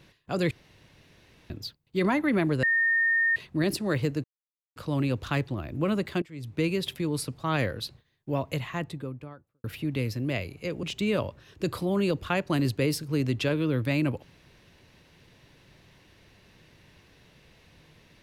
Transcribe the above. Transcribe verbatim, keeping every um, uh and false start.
other. You might remember that ransomware hit the Colonial Pipeline, one of the country's biggest fuel suppliers. Well, it had to go dark for a few days in May. It was deal. The Colonial Pipeline is basically the jugular vein of